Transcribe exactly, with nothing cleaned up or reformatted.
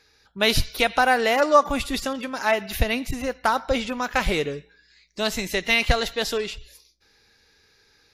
mas que é paralelo à constituição de uma, a diferentes etapas de uma carreira. Então, assim, você tem aquelas pessoas